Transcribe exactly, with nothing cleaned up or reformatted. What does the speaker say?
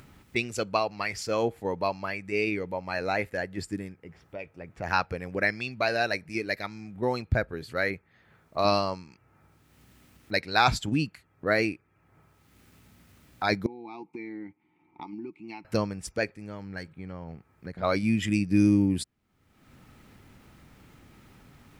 things about myself or about my day or about my life that I just didn't expect like to happen. And what I mean by that, like the like I'm growing peppers, right? Um, like last week, right? I go out there, I'm looking at them, inspecting them, like, you know, like how I usually do.